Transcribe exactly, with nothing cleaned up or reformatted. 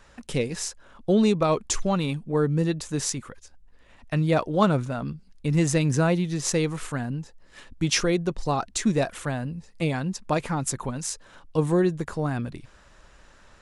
In that case, only about twenty were admitted to the secret, and yet one of them, in his anxiety to save a friend, betrayed the plot to that friend and, by consequence, averted the calamity.